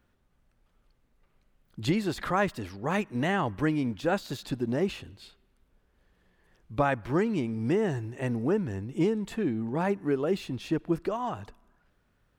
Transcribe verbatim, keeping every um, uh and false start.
Jesus Christ is right now bringing justice to the nations by bringing men and women into right relationship with God.